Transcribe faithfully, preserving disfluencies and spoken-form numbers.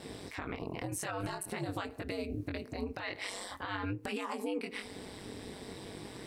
coming. And so that's kind of like the big, the big thing. But, um, but yeah, I think